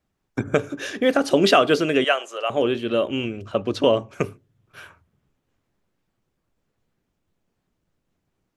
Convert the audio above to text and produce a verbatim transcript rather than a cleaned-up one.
因为他从小就是那个样子，然后我就觉得嗯很不错。